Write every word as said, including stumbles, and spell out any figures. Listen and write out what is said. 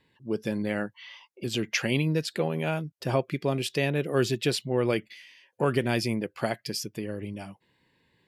within there. Is there training that's going on to help people understand it? Or is it just more like organizing the practice that they already know?